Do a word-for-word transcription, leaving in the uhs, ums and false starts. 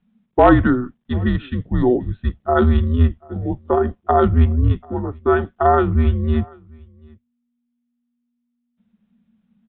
spider in haitian creole. You see araignée two more time, araignée, one last time, araignée.